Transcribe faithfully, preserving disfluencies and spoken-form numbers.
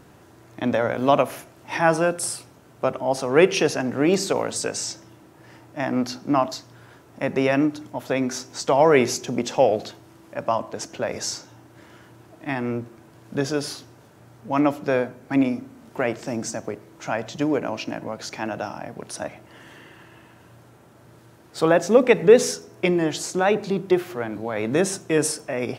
And there are a lot of hazards, but also riches and resources, and not, at the end of things, stories to be told about this place. And this is one of the many great things that we try to do at Ocean Networks Canada, I would say. So let's look at this in a slightly different way. This is a